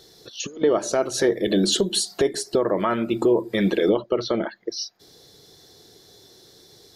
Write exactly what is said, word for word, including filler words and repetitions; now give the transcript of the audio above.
Suele basarse en el subtexto romántico entre dos personajes.